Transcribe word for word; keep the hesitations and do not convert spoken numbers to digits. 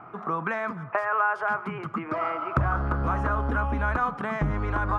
O problema, ela já vive e vem de casa. Nós é o trampo e nós não treme, nós